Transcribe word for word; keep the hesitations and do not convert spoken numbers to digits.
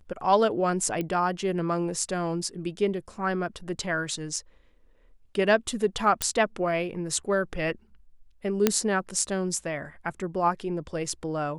but all at once I dodge in among the stones and begin to climb up to the terraces, get up to the top stepway in the square pit, and loosen out the stones there, after blocking the place below.